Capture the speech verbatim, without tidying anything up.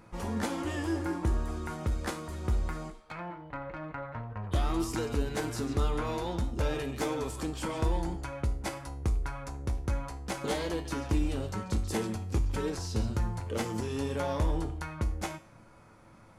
I'm slipping into my role, letting go of control. Let it to the other to take the piss out of it all.